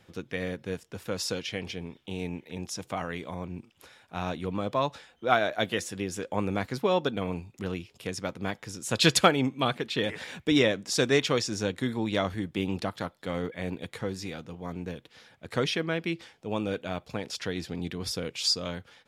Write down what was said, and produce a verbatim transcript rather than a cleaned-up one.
that they're the, the first search engine in, in Safari on uh, your mobile. I, I guess it is on the Mac as well, but no one really cares about the Mac because it's such a tiny market share. Yeah. But yeah, so their choices are Google, Yahoo, Bing, DuckDuckGo, and Ecosia, the one that, Ecosia maybe, the one that uh, plants trees when you do a search. So